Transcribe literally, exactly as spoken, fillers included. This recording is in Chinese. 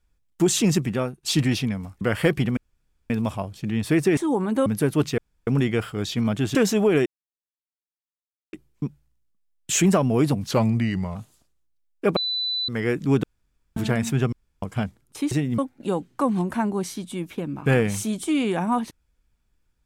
不幸是比较戏剧性的嘛，不是 happy 就没没什么好戏剧性，所以这是我们都我们在做节目的一个核心嘛，就是这是为了寻找某一种张力吗？要不然每个如果都不下来，是不是就没好看？其实都有共同看过戏剧片吧？对，喜剧，然后